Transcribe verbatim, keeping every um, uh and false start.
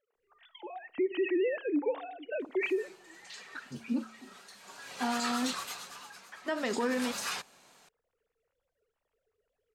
嗯，那美国人民